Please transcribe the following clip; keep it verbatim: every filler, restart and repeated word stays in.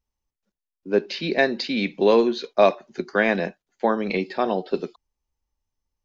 The T N T blows up the granite, forming a tunnel to the core.